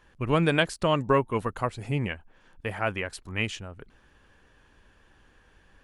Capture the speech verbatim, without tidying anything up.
But when the next dawn broke over Cartagena, they had the explanation of it.